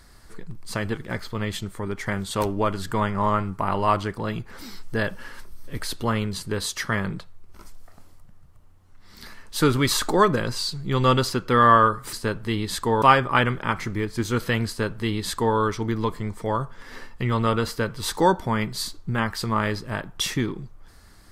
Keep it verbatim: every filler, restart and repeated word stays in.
scientific explanation for the trend. So what is going on biologically that explains this trend? So as we score this, you'll notice that there are that the score five item attributes. These are things that the scorers will be looking for, and you'll notice that the score points maximize at two.